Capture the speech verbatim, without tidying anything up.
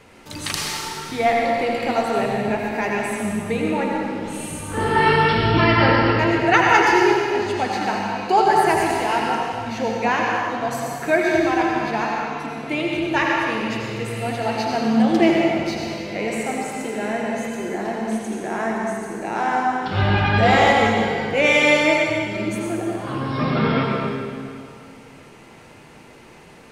Que é o tempo que elas levam para ficarem assim, bem molinhas. Ela hidratadinha, a gente pode tirar todo o excesso de água e jogar no nosso curd de maracujá, que tem que estar quente, porque senão a gelatina não derrete. E aí é só misturar, misturar, misturar, misturar, derreter e misturar.